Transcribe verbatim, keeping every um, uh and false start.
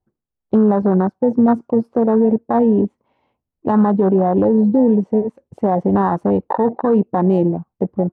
En las zonas pues más costeras del país, la mayoría de los dulces se hacen a base de coco y panela. De pronto